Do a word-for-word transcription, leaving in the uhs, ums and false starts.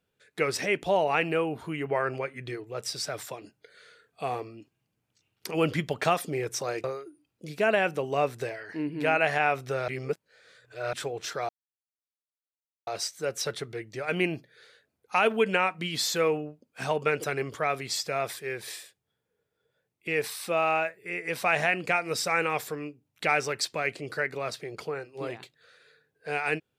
goes, hey, Paul, I know who you are and what you do. Let's just have fun. Um, when people cuff me, it's like, uh, you got to have the love there. Mm-hmm. You got to have the mutual trust. That's such a big deal. I mean, I would not be so hell-bent on improv-y stuff if if uh, if I hadn't gotten the sign-off from guys like Spike and Craig Gillespie and Clint. Like, yeah. uh, I